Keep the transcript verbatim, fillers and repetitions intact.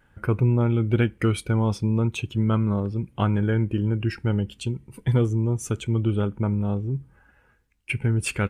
Kadınlarla direkt göz temasından çekinmem lazım. Annelerin diline düşmemek için en azından saçımı düzeltmem lazım. Küpemi çıkartmam